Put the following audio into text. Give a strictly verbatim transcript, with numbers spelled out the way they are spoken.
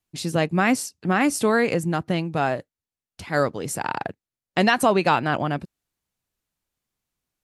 She's like, my my story is nothing but terribly sad. And that's all we got in that one episode.